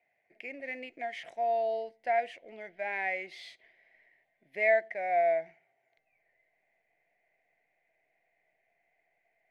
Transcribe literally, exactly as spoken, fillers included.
kinderen niet naar school, thuisonderwijs, werken.